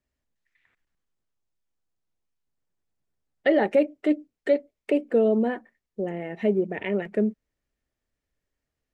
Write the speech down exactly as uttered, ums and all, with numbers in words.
Ấy là cái cái cái cái cơm á, là thay vì bà ăn là cơm